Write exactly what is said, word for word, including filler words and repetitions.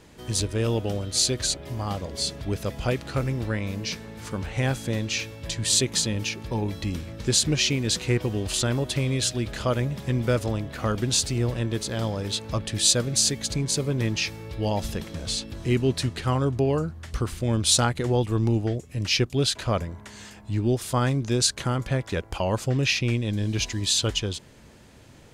is available in six models with a pipe cutting range from half inch to six inch O D. This machine is capable of simultaneously cutting and beveling carbon steel and its alloys up to seven sixteenths of an inch wall thickness. Able to counterbore, perform socket weld removal, and chipless cutting, you will find this compact yet powerful machine in industries such as